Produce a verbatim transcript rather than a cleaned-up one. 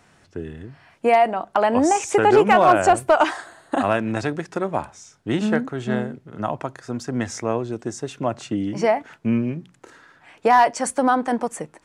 Ty? Je, no, ale o nechci to říkat moc často. Ale neřekl bych to do vás. Víš, mm, jakože mm. naopak jsem si myslel, že ty seš mladší. Že? Mm. Já často mám ten pocit.